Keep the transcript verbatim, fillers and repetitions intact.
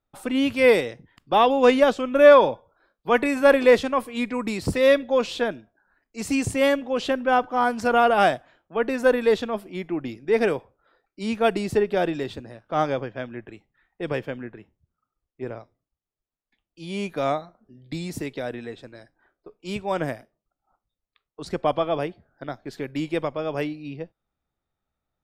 Free के बाबू भैया सुन रहे हो, what is the relation of E to D? Same question, इसी सेम क्वेश्चन पे आपका आंसर आ रहा है, what is the relation of E to D? देख रहे हो ई का डी से क्या रिलेशन है? कहां गया भाई फैमिली ट्री? ए भाई फैमिली ट्री ये रहा, ई का डी से क्या रिलेशन है? तो ई कौन है? उसके पापा का भाई है ना, किसके? डी के पापा का भाई ई है,